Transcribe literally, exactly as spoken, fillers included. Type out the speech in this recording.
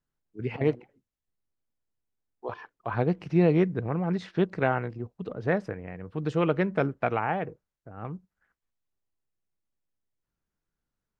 ودي حاجات وح- وحاجات كتيره جدا، وانا ما عنديش فكره عن اليخوت اساسا، يعني المفروض ده شغلك انت، انت اللي عارف. تمام.